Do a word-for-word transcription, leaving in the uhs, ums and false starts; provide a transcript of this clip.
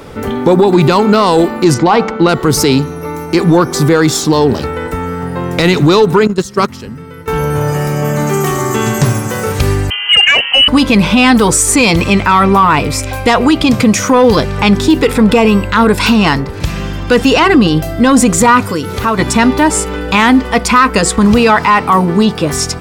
But what we don't know is, like leprosy, it works very slowly, and it will bring destruction. We can handle sin in our lives, that we can control it and keep it from getting out of hand. But the enemy knows exactly how to tempt us and attack us when we are at our weakest.